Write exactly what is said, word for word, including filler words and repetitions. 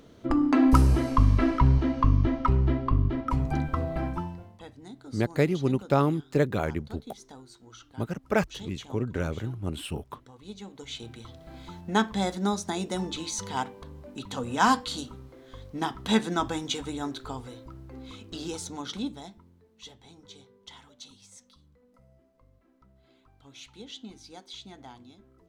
مےٚ کرِ وُنیُک تام ترٛےٚ گاڑِ بُک مگر پرٛٮ۪تھ وِزِ کوٚر ڈرایورن منسوخ۔ Na pewno znajdę dziś skarb. I to jaki? Na pewno będzie wyjątkowy. I jest możliwe, że będzie czarodziejski. Pośpiesznie zjadł śniadanie